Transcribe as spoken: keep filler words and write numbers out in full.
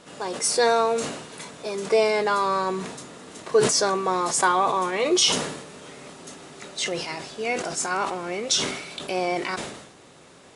like so, and then um, put some uh, sour orange, which we have here, a sour orange, and I